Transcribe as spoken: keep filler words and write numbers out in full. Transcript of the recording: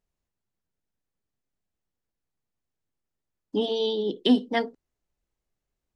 えー、え、なん